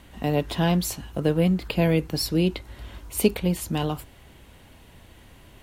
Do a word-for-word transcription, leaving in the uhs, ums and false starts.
and at times the wind carried the sweet, sickly smell of